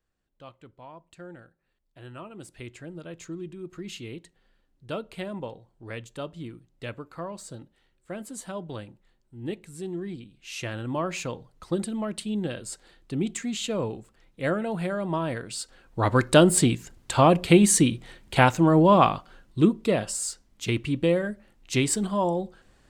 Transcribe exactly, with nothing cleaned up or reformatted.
Doctor Bob Turner, an anonymous patron that I truly do appreciate, Doug Campbell, Reg W., Deborah Carlson, Francis Helbling, Nick Zinri, Shannon Marshall, Clinton Martinez, Dimitri Chauve, Aaron O'Hara Myers, Robert Dunseith, Todd Casey, Catherine Roy, Luke Guess, J P Bear, Jason Hall,